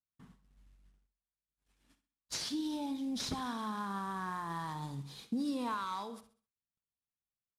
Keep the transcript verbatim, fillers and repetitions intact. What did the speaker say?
千山鸟